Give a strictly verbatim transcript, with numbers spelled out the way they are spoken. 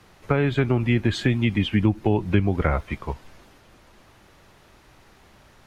Il paese non diede segni di sviluppo demografico.